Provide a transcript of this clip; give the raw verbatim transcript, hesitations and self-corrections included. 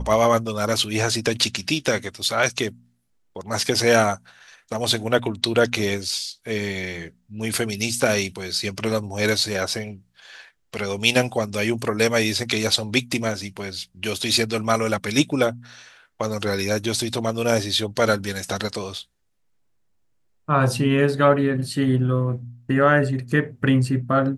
papá va a abandonar a su hija así tan chiquitita, que tú sabes que por más que sea, estamos en una cultura que es eh, muy feminista y pues siempre las mujeres se hacen, predominan cuando hay un problema y dicen que ellas son víctimas y pues yo estoy siendo el malo de la película, cuando en realidad yo estoy tomando una decisión para el bienestar de todos. Así es, Gabriel. Sí, lo te iba a decir que principal